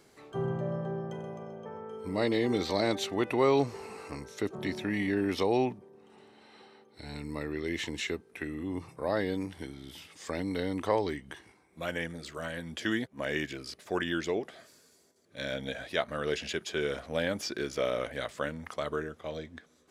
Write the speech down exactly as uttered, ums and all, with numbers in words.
My name is Lance Whitwell. I'm fifty-three years old, and my relationship to Ryan is friend and colleague. My name is Ryan Toohey. My age is forty years old, and yeah, my relationship to Lance is uh, yeah, friend, collaborator, colleague.